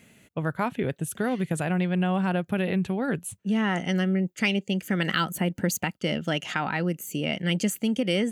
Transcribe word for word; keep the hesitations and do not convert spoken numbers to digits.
over coffee with this girl because I don't even know how to put it into words. Yeah. And I'm trying to think from an outside perspective, like how I would see it. And I just think it is